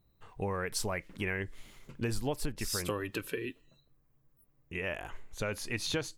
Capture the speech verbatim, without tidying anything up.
or it's like, you know, there's lots of different story defeat. Yeah, so it's it's just